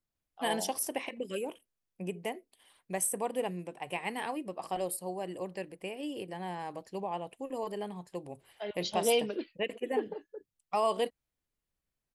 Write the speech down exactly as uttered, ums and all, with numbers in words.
لا، انا اه. شخص بحب اغير جدا. بس برضو لما ببقى جعانه قوي ببقى خلاص، هو الاوردر بتاعي اللي انا بطلبه على طول هو ده اللي انا هطلبه. ايوه مش الباستا. هغامر. غير كده اه غير